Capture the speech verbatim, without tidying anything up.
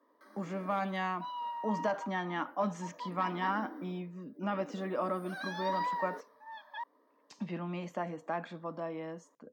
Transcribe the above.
używania, uzdatniania, odzyskiwania i w, nawet jeżeli Oroville próbuje na przykład w wielu miejscach jest tak, że woda jest